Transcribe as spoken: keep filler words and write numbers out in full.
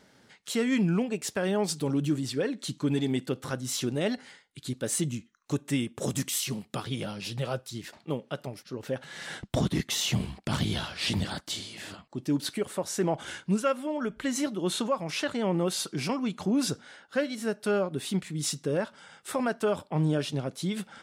qui a eu une longue expérience dans l'audiovisuel, qui connaît les méthodes traditionnelles et qui est passé du côté production paria générative. Non, attends, je vais le faire. Production paria générative. Côté obscur, forcément. Nous avons le plaisir de recevoir en chair et en os Jean-Louis Cruz, réalisateur de films publicitaires, formateur en I A générative,